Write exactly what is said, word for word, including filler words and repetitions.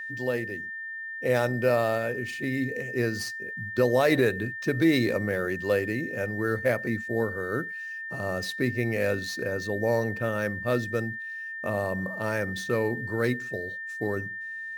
lady. And uh, she is delighted to be a married lady, and we're happy for her. Uh, speaking as, as a longtime husband, um, I am so grateful for